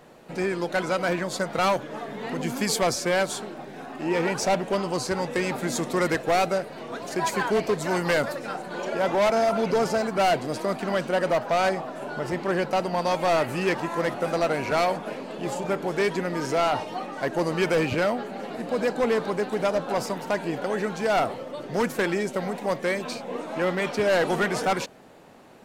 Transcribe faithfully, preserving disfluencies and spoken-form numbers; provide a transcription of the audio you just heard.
Localizado na região central, com difícil acesso, e a gente sabe quando você não tem infraestrutura adequada, você dificulta o desenvolvimento. E agora mudou essa realidade. Nós estamos aqui numa entrega da P A I, mas tem projetado uma nova via aqui conectando a Laranjal. Isso vai poder dinamizar a economia da região e poder acolher, poder cuidar da população que está aqui. Então hoje é um dia muito feliz, estamos muito contentes. Realmente é governo do estado.